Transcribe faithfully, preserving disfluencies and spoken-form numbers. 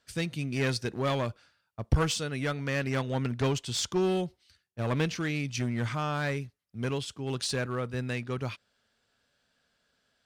thinking is that, well, a, a person, a young man, a young woman goes to school, elementary, junior high, middle school, et cetera. Then they go to